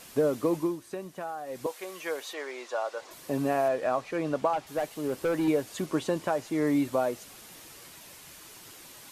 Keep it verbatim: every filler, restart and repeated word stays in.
the Gogu Sentai Bokenger series, uh, the, and that I'll show you in the box is actually the thirtieth Super Sentai series by